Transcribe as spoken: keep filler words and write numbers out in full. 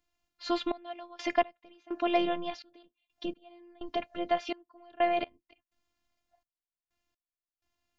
Sus monólogos se caracterizan por la ironía sutil, que tienen una interpretación como irreverente.